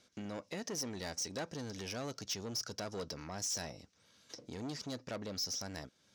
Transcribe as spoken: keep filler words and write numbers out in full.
Но эта земля всегда принадлежала кочевым скотоводам, маасаи, и у них нет проблем со слонами.